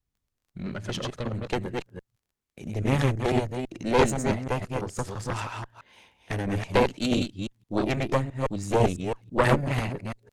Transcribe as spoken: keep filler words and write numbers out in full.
مفيش اكتر من كده. دماغك دي لازم محتاج توظفها صح. انا محتاج ايه وامتى وازاي، واهم حاجه